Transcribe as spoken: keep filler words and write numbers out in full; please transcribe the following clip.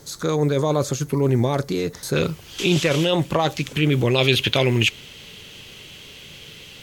că undeva la sfârșitul lunii martie să internăm practic primii bolnavi în spitalul municipal.